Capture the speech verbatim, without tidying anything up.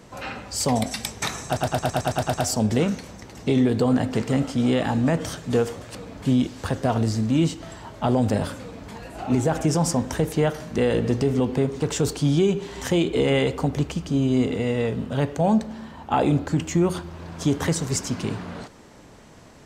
sont assemblés. Il le donne à quelqu'un qui est un maître d'œuvre, qui prépare les églises à l'envers. Les artisans sont très fiers de, de développer quelque chose qui est très euh, compliqué, qui euh, répond à une culture qui est très sophistiquée.